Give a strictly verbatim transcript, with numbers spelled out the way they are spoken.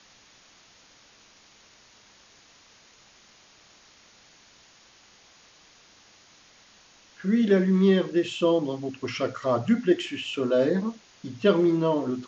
Puis la lumière descend dans votre chakra du plexus solaire, y terminant le